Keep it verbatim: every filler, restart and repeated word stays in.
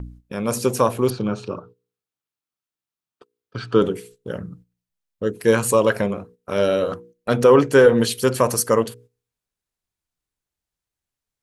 يعني الناس تدفع فلوس وناس لا. تختلف يعني. اوكي هسألك انا آه، انت قلت مش بتدفع تذكرته.